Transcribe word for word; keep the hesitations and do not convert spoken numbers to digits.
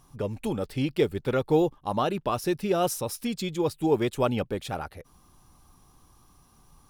ગમતું નથી કે વિતરકો અમારી પાસેથી આ સસ્તી ચીજવસ્તુઓ વેચવાની અપેક્ષા રાખે.